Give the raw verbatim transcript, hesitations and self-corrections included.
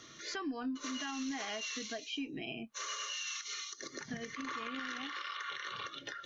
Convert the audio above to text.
someone from down there could like shoot me. So G G, I guess.